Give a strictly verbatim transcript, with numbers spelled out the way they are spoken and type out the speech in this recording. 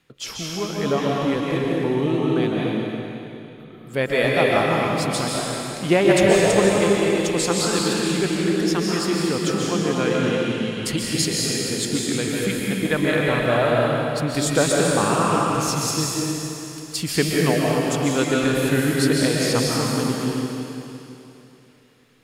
Ture, eller om det er den måde, man, hvad det er, der rammer, som sagt. Ja, jeg tror, jeg tror, det er, jeg tror samtidig, hvis du kigger, det er det samme, jeg ser i litteraturen, eller i tv-serier, eller i film, at det der med, at der har været sådan det største marked de sidste ti til femten år, som har været den der følelse af et samfund, man ikke